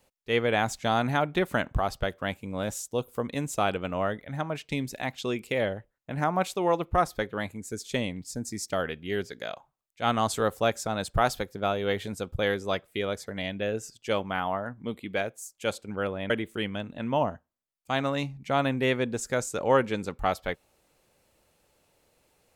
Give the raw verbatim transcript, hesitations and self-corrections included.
David asked John how different prospect ranking lists look from inside of an org and how much teams actually care, and how much the world of prospect rankings has changed since he started years ago. John also reflects on his prospect evaluations of players like Felix Hernandez, Joe Mauer, Mookie Betts, Justin Verlander, Freddie Freeman, and more. Finally, John and David discuss the origins of prospect